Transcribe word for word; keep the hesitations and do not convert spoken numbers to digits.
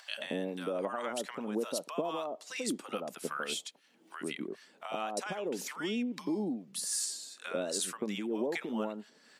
And uh, our arrives coming with us. Bubba, please put up the first review. Uh, titled Three Boobs. Uh, this is from the Awoken one.